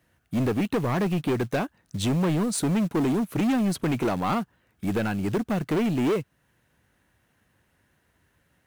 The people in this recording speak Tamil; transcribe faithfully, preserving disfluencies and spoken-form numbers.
இந்த வீட்டை வாடகைக்கு எடுத்தா ஜிம்மையும் ஸ்விம்மிங் பூலையும் ஃப்ரீயா யூஸ் பண்ணிக்கலாமா? இத நான் எதிர்பார்க்கவே இல்லையே.